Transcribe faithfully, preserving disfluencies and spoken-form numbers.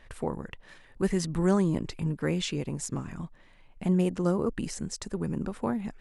forward with his brilliant, ingratiating smile and made low obeisance to the women before him.